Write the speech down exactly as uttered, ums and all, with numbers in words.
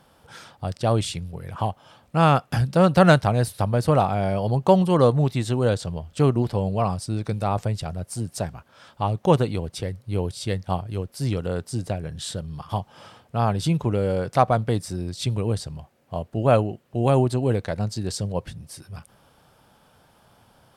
啊交易行为了哈。那当然，当然坦白坦白说了，呃，我们工作的目的是为了什么？就如同王老师跟大家分享的自在嘛，啊，过得有钱有闲啊，有自由的自在人生嘛，哈。那你辛苦了大半辈子，辛苦了为什么？啊，不外乎不外乎就为了改善自己的生活品质嘛。